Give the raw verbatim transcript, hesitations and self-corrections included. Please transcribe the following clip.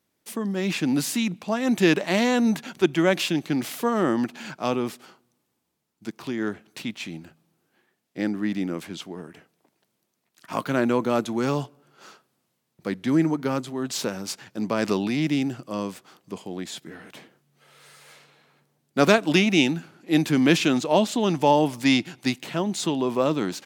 Affirmation, the seed planted and the direction confirmed out of the clear teaching and reading of his word. How can I know God's will? By doing what God's word says and by the leading of the Holy Spirit. Now that leading into missions also involved the, the counsel of others.